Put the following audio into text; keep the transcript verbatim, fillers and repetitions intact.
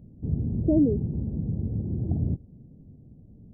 Show me.